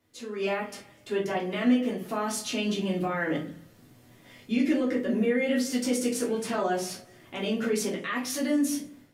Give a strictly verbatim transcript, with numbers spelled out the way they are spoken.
to react to a dynamic and fast-changing environment. You can look at the myriad of statistics that will tell us an increase in accidents,